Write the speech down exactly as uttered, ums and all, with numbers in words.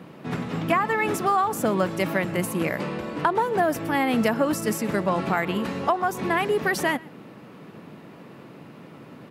Gatherings will also look different this year. Among those planning to host a Super Bowl party, almost ninety percent